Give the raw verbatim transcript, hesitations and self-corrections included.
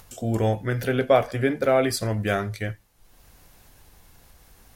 scuro, mentre le parti ventrali sono bianche.